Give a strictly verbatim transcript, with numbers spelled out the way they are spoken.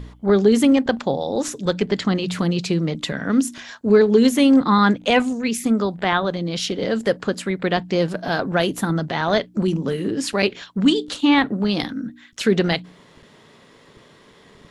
We're losing at the polls. Look at the twenty twenty-two midterms. We're losing on every single ballot initiative that puts reproductive uh, rights on the ballot. We lose, right? We can't win through domestic